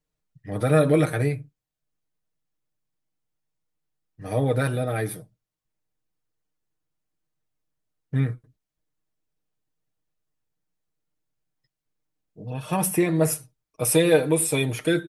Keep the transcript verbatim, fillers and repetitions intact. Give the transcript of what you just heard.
ما هو ده اللي انا بقول لك عليه. ما هو ده اللي انا عايزه. امم. خمس ايام مثلا. اصل هي بص، هي مشكله